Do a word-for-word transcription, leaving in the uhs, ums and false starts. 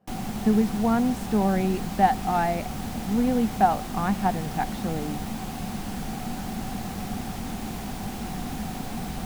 There was one story that I really felt I hadn't actually